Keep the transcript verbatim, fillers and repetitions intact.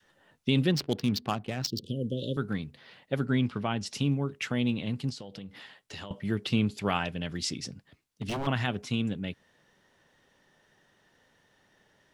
The Invincible Teams podcast is powered by Evergreen. Evergreen provides teamwork, training, and consulting to help your team thrive in every season. If you want to have a team that makes